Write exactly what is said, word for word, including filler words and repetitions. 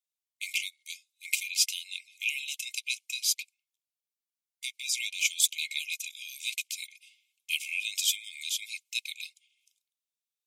En klubba, en kvällstidning eller en liten tablettdisk. Peppes röda kioskläggare lite avvikter. Därför är det inte så många som hittar till den.